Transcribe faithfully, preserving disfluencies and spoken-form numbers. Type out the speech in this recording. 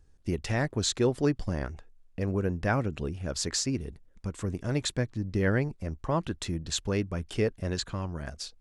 The attack was skillfully planned and would undoubtedly have succeeded, but for the unexpected daring and promptitude displayed by Kit and his comrades.